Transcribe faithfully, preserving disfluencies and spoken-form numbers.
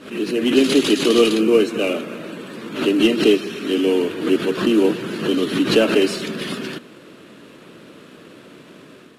Es evidente que todo el mundo está pendiente de lo deportivo, de los fichajes